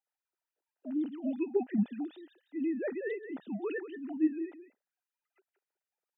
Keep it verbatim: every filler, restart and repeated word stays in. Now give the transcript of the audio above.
On ne peut pas plus de et les agréés sont relativement élevés.